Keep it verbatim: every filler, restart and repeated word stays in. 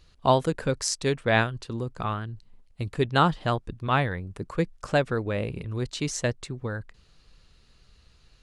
All the cooks stood round to look on, and could not help admiring the quick, clever way in which he set to work.